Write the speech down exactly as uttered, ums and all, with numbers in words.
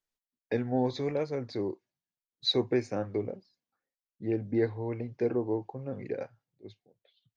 El mozo las alzó sopesándolas, y el viejo le interrogó con la mirada. Dos puntos.